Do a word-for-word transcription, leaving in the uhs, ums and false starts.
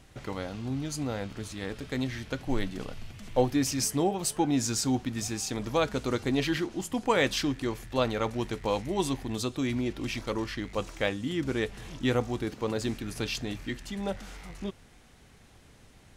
Ну, не знаю, друзья, это, конечно же, такое дело. А вот если снова вспомнить зэ эс у пятьдесят семь два, которая, конечно же, уступает Шилке в плане работы по воздуху, но зато имеет очень хорошие подкалибры и работает по наземке достаточно эффективно, ну,